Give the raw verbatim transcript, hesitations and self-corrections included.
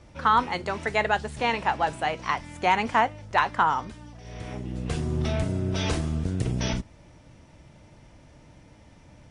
And don't forget about the Scan and Cut website at scan and cut dot com.